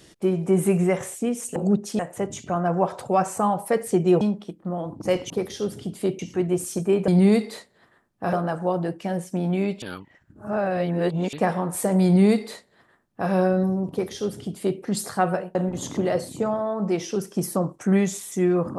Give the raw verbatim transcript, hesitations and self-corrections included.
des, des exercices, routines. Tu sais, tu peux en avoir trois cents. En fait, c'est des routines qui te montrent. Tu sais, quelque chose qui te fait, tu peux décider d'une minute, euh, d'en avoir de quinze minutes, euh, il me dit quarante-cinq minutes. Euh, quelque chose qui te fait plus travailler, la musculation, des choses qui sont plus sur